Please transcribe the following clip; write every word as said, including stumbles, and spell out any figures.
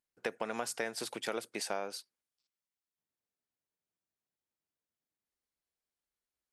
te pone más tenso escuchar las pisadas.